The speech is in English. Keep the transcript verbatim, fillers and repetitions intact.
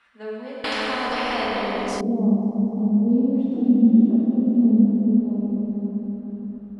The wind called ahead. And we were standing just at the end of the white.